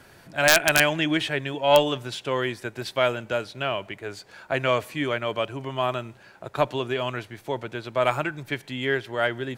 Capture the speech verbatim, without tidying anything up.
And I, and I only wish I knew all of the stories that this violin does know, because I know a few. I know about Huberman and a couple of the owners before, but there's about one hundred fifty years where I really